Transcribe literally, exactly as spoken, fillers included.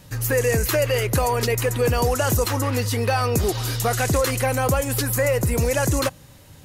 Sere sere kaoneketwe na ulaso fuluni chingangu vakatolika na vayusizeti mwila tuna